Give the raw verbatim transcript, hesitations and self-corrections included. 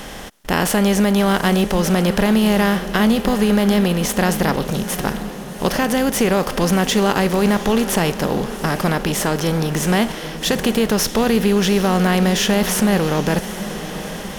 Tá sa nezmenila ani po zmene premiéra, ani po výmene ministra zdravotníctva. Odchádzajúci rok poznačila aj vojna policajtov a ako napísal denník zet em é, všetky tieto spory využíval najmä šéf Smeru Robert